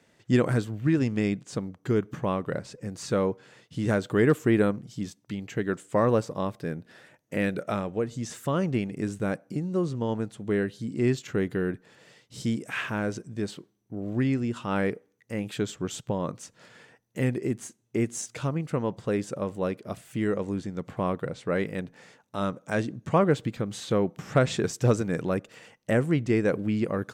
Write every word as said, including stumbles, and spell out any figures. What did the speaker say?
you know, has really made some good progress. And so he has greater freedom. He's being triggered far less often. And uh, what he's finding is that in those moments where he is triggered, he has this really high anxious response. And it's it's coming from a place of like a fear of losing the progress, right? And um, as progress becomes so precious, doesn't it? Like every day that we are